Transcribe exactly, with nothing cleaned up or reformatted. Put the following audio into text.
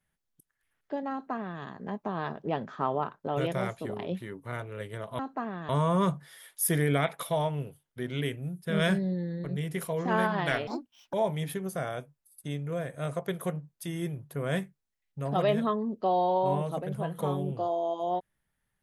ก็หน้าตาหน้าตาอย่างเขาอะเราเรียกหน้าตาผิวว่าสวยผิวพรรณอะไรเงี้ยเหรออ๋อหน้าตาอ๋อสิริรัตน์คองหลินหลินใช่ไหมอืมอืมคนนี้ที่เขาใช่เล่นหนังโอ้มีชื่อภาษาจีนด้วยเออเขาเป็นคนจีนถูกไหมน้องเขาคนเนี้ยเป็นฮ่องกอ๋องเขาเขาเป็นคนเป็นฮ่องกงฮ่องกง